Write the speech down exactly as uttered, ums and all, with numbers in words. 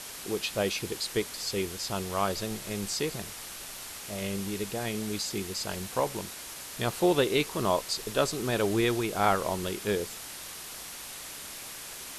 which they should expect to see the sun rising and setting. And yet again we see the same problem. Now for the equinox, it doesn't matter where we are on the Earth.